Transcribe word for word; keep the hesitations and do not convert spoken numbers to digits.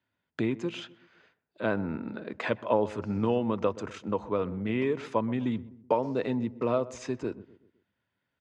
Peter. En ik heb al vernomen dat er nog wel meer familiebanden in die plaat zitten.